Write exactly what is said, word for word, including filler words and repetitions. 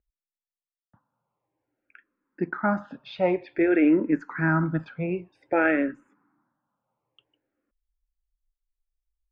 The cross-shaped building is crowned with three spires.